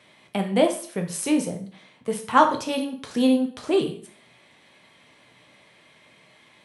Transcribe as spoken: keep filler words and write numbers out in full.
And this from Susan, this palpitating, pleading please.